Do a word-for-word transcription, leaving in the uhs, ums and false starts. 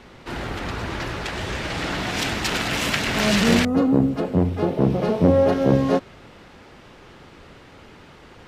Aduh.